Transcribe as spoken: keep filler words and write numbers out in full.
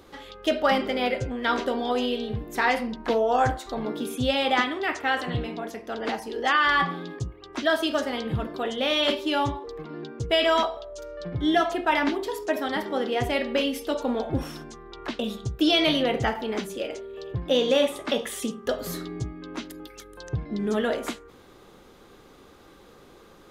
que pueden tener un automóvil, ¿sabes? Un Porsche como quisieran, una casa en el mejor sector de la ciudad, los hijos en el mejor colegio, pero lo que para muchas personas podría ser visto como, uff, él tiene libertad financiera, él es exitoso, no lo es.